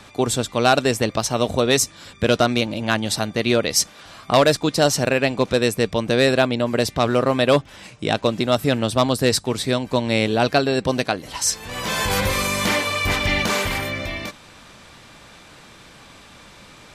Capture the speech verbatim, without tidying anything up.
curso escolar desde el pasado jueves, pero también en años anteriores. Ahora escuchas Herrera en COPE desde Pontevedra. Mi nombre es Pablo Romero y a continuación nos vamos de excursión con el alcalde de Ponte Caldelas.